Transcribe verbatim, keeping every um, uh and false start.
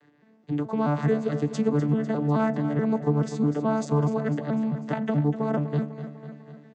Indukuma freza ta ci gaba da murzawa da rama kamar su da ba sauran waɗanda an kaddan boko haram ɗin.